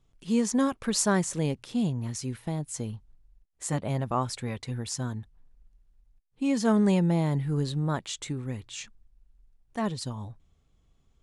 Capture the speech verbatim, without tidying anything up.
"He is not precisely a king, as you fancy," said Anne of Austria to her son. "He is only a man who is much too rich. That is all."